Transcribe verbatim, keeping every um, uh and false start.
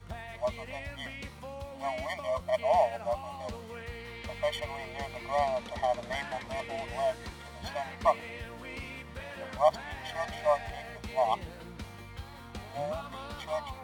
wasn't going to be no window at all above the middle, especially near the ground, to have a maple beveled ledge to the center bucket. The rusty churchyard gate was locked. The church